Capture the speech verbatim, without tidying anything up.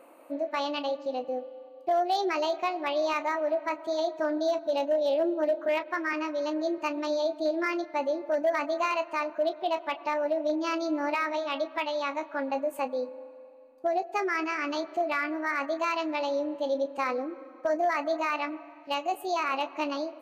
இங்கு பயனடைகிறது. டோரே மலைகள் வழியாக ஒரு பத்தியை தோண்டிய பிறகு எழும் ஒரு குழப்பமான விலங்கின் தன்மையை தீர்மானிப்பதில் பொது அதிகாரத்தால் குறிப்பிடப்பட்ட ஒரு விஞ்ஞானி நோராவை அடிப்படையாக கொண்டது சதி. பொருத்தமான அனைத்து இராணுவ அதிகாரங்களையும் தெரிவித்தாலும் பொது அதிகாரம், இரகசிய அரக்கனை,